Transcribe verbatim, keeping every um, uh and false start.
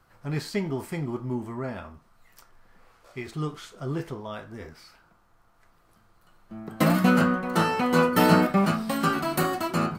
and this single finger would move around. It looks a little like this.